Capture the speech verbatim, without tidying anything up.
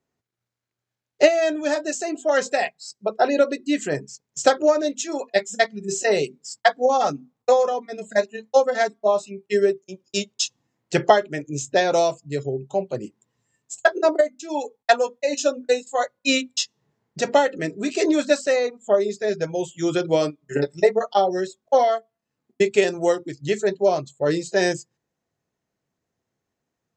And we have the same four steps, but a little bit different. Step one and two, exactly the same. Step one, total manufacturing overhead costing period in each department instead of the whole company. Step number two, allocation base for each department. We can use the same, for instance, the most used one, direct labor hours, or we can work with different ones. For instance,